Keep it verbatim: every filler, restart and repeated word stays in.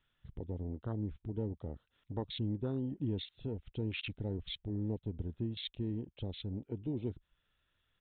z podarunkami w pudełkach. Boxing Day jest w części krajów wspólnoty brytyjskiej czasem dużych